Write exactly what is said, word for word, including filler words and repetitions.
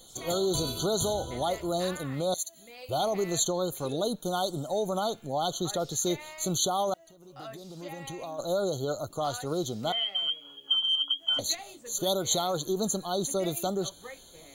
Areas of drizzle, light rain, and mist. That'll be the story for late tonight and overnight. We'll actually start to see some shower activity begin to move into our area here across the region. That Scattered showers, even some isolated thunders